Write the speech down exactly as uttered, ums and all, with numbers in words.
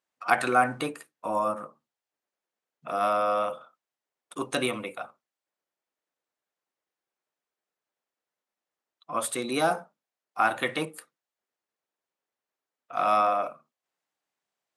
Atlantic और अ, उत्तरी America. Australia, Arctic, अ,